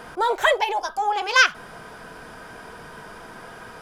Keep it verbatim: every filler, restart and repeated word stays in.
มึงขึ้นไปดูกับกูเลยไหมล่ะ